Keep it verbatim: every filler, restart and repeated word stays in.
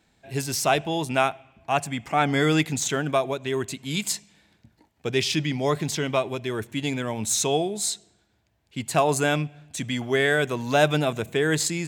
his disciples not ought to be primarily concerned about what they were to eat, but they should be more concerned about what they were feeding their own souls. He tells them to beware the leaven of the Pharisees,